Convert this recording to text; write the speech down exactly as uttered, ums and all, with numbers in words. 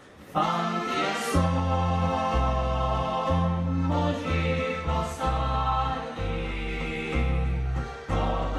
放天松，莫去跑山里。